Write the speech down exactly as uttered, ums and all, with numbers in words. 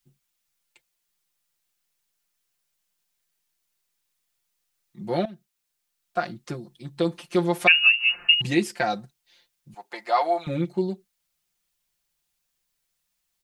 Bom, tá, então, então o que que eu vou fazer? Subir a escada. Vou pegar o homúnculo.